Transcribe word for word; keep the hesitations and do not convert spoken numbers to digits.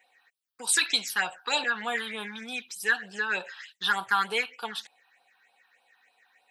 Pour ceux qui ne le savent pas, là, moi, j'ai eu un mini-épisode, là, j'entendais, comme je